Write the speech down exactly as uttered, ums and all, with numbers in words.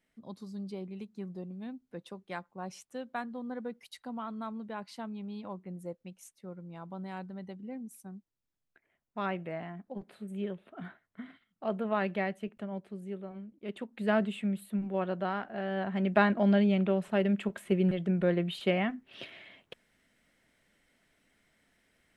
otuzuncu evlilik yıl dönümü böyle çok yaklaştı. Ben de onlara böyle küçük ama anlamlı bir akşam yemeği organize etmek istiyorum ya. Bana yardım edebilir misin? Vay be, otuz yıl. Adı var gerçekten otuz yılın. Ya çok güzel düşünmüşsün bu arada. Ee, hani ben onların yerinde olsaydım çok sevinirdim böyle bir şeye.